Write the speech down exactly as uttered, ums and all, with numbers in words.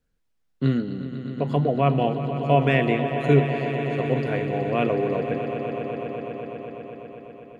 อืม เพราะเขามองว่ามองพ่อแม่เลี้ยง คือสังคมไทยมองว่าเรา เราเป็น